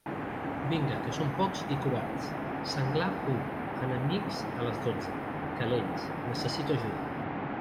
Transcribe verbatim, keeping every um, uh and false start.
Vinga, que som pocs i covards. Senglar u, enemics a les dotze. Calents, necessito ajuda.